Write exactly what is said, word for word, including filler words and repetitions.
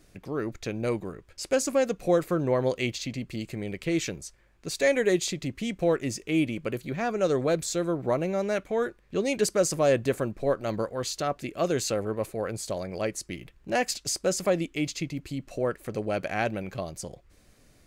group to no group. Specify the port for normal H T T P communications. The standard H T T P port is eighty, but if you have another web server running on that port, you'll need to specify a different port number or stop the other server before installing Lightspeed. Next, specify the H T T P port for the web admin console.